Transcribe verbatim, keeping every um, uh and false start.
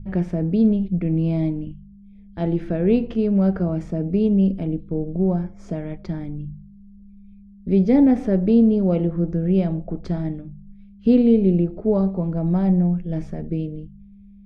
miaka sabini duniani. Alifariki mwaka wa sabini alipougua saratani. Vijana sabini walihudhuria mkutano. Hili lilikuwa kongamano la sabini.